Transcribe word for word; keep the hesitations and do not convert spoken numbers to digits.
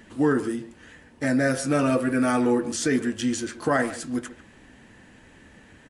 worthy, and that's none other than our Lord and Savior Jesus Christ, which